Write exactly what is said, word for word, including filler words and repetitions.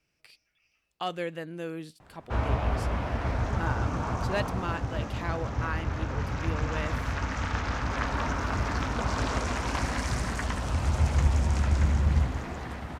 other than those couple days. Um, so that's my, like, how I'm able to deal with